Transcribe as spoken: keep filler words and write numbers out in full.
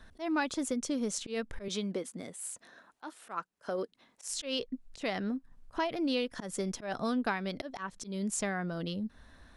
There marches into history a Persian business. A frock coat, straight, trim, quite a near cousin to our own garment of afternoon ceremony.